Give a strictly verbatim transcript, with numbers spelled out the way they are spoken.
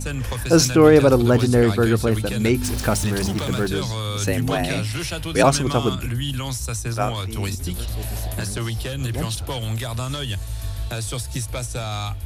a story about a legendary burger place that makes its customers eat the burgers the same way. We also will talk with lui lance sa saison touristique ce week-end et puis en sport on garde un œil sur ce qui se passe à